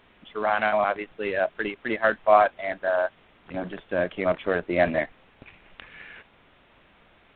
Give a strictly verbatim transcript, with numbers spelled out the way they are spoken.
Toronto, obviously uh, pretty pretty hard fought, and uh, you know just uh, came up short at the end there.